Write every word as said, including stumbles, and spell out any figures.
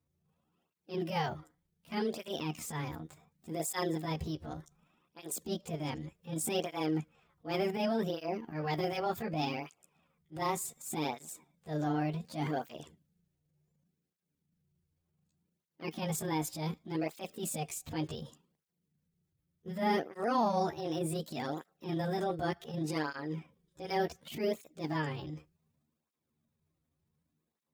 And go, come to the exiled, to the sons of thy people, and speak to them, and say to them, whether they will hear, or whether they will forbear, thus says the Lord Jehovah. Arcana Celestia, number fifty-six twenty. The roll in Ezekiel and the little book in John denote truth divine.